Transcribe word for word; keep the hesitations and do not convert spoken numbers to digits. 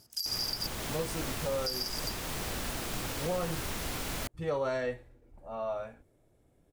Mostly because, one, P L A, uh,